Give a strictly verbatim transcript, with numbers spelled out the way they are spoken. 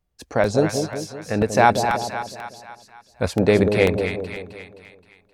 its presence, and its absence. That's from David Cain.